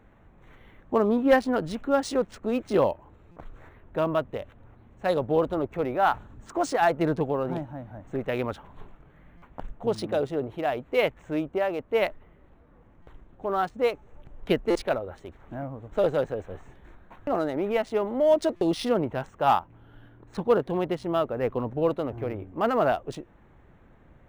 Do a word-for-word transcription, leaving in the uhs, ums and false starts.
この右足の軸足をつく位置を頑張って、最後ボールとの距離が少し空いているところについてあげましょう。腰から後ろに開いてついてあげて、この足で蹴って力を出していく。なるほど。そうですそうですそうですそうです。このね、右足をもうちょっと後ろに出すか、そこで止めてしまうかで、このボールとの距離、まだまだ